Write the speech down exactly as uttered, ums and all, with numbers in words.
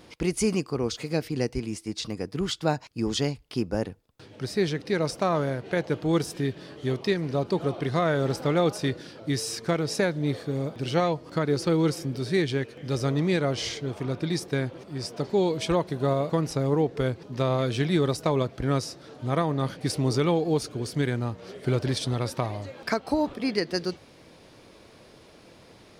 predsednik Koroškega filatelističnega društva Jože Keber. Presežek te razstave, pete po vrsti, je v tem, da tokrat prihajajo razstavljavci iz kar sedmih držav, kar je svoj vrstni dosežek, da zanimiraš filateliste iz tako širokega konca Evrope, da želijo razstavljati pri nas na Ravnah, ki smo zelo ozko usmerjena filatelistična razstava. Kako pridete do